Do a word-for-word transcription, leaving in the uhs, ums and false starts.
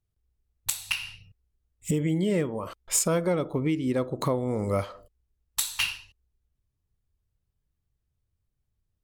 Ebinyeebwa saagala kubiriira ku kawunga.